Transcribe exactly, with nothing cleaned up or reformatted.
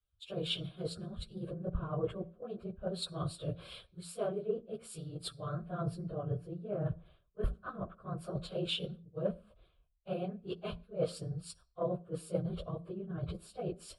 Administration has not even the power to appoint a postmaster whose salary exceeds one thousand dollars a year without consultation with and the acquiescence of the Senate of the United States.